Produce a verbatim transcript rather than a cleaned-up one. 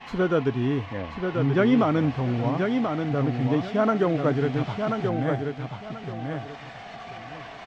투자자들이 예. 굉장히 많은 경우와 굉장히 많은 다음에 굉장히 희한한 경우까지를 다 희한한 경우까지를 다 봤기 때문에